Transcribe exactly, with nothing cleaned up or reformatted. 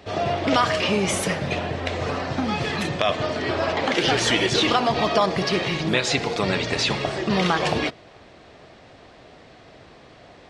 Marcus. Pardon. Je suis désolé. Je suis vraiment contente que tu aies pu venir. Merci pour ton invitation. Mon mari.